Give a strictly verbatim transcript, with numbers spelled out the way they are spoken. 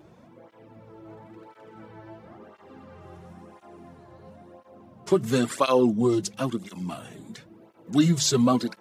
Put their foul words out of your mind. We've surmounted